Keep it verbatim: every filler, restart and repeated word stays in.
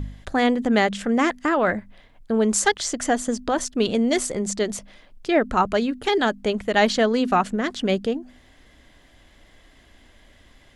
planned the match from that hour, and when such success has blessed me in this instance, dear papa, you cannot think that I shall leave off matchmaking."